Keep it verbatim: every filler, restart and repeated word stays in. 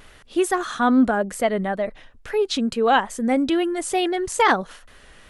"He's a humbug," said another, "preaching to us and then doing the same himself."